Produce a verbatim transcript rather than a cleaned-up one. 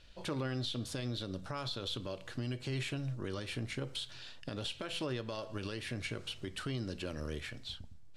to learn some things in the process about communication, relationships, and especially about relationships between the generations.